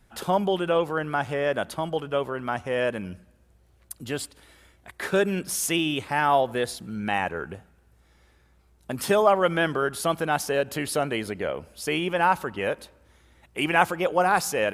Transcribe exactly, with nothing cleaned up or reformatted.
tumbled it over in my head. I tumbled it over in my head and just I couldn't see how this mattered until I remembered something I said two Sundays ago. See, even I forget. Even I forget what I said.